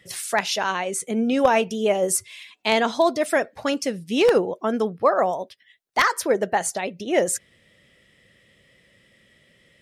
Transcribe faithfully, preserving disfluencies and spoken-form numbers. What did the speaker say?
fresh eyes and new ideas and a whole different point of view on the world. That's where the best ideas